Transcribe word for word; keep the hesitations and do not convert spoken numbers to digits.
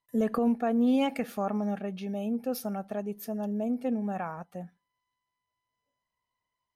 Le compagnie che formano il reggimento sono tradizionalmente numerate.